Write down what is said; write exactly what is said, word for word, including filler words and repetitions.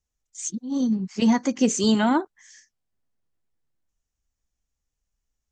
Sí, fíjate que sí, ¿no?